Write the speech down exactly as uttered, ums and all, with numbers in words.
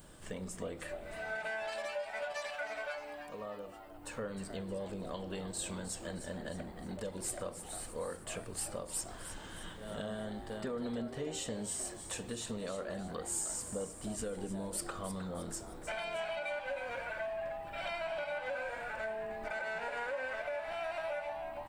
things like a lot of terms involving all the instruments and, and, and double stops or triple stops. And uh, the ornamentations traditionally are endless, but these are the most common ones.